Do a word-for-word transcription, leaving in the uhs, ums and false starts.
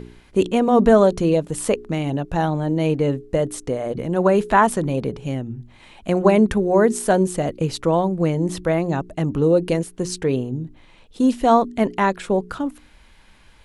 The immobility of the sick man upon the native bedstead in a way fascinated him, and when towards sunset a strong wind sprang up and blew against the stream, he felt an actual comfort.